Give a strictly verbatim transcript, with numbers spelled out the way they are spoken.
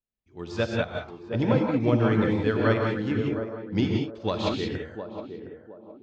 or Zepbound, and you might be wondering if they're right for you. Meet PlushCare.